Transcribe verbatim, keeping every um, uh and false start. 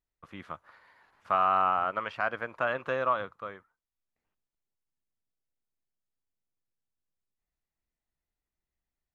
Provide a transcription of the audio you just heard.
خفيفة. فانا مش عارف انت انت ايه رأيك طيب؟